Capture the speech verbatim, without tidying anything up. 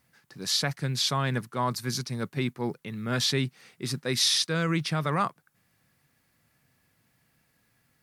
to the second sign of God's visiting a people in mercy is that they stir each other up.